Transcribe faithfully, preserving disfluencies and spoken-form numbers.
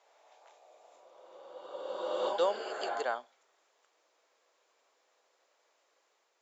дом игра